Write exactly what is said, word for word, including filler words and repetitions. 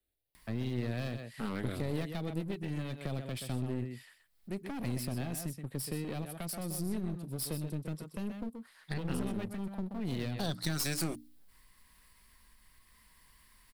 Aí é, ah, porque aí acaba dividindo aquela questão de, de carência, né? Assim, porque se ela ficar sozinha, você não tem tanto tempo, pelo menos ela vai ter uma companhia. É, porque às vezes eu...